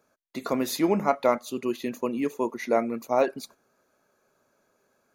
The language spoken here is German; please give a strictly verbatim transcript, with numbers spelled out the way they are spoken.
Die Kommission hat dazu durch den von ihr vorgeschlagenen Verhaltenskodex